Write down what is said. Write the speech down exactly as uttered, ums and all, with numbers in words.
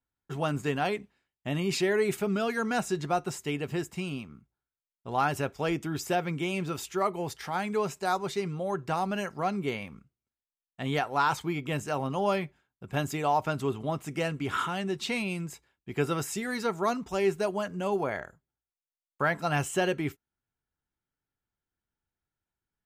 Wednesday night, and he shared a familiar message about the state of his team. The Lions have played through seven games of struggles trying to establish a more dominant run game. And yet last week against Illinois, the Penn State offense was once again behind the chains because of a series of run plays that went nowhere. Franklin has said it before.